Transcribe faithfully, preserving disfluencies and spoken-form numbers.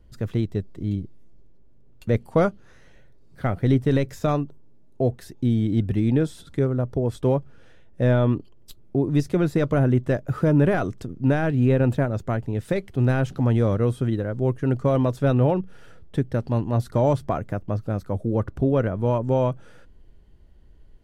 ganska flitigt i Växjö. Kanske lite i Leksand och i, i Brynäs skulle jag vilja påstå. Um, och vi ska väl se på det här lite generellt. När ger en tränarsparkning effekt och när ska man göra och så vidare. Vår krönikör Mats Wennerholm tyckte att man, man ska sparka, att man ska ganska hårt på det. Vad, vad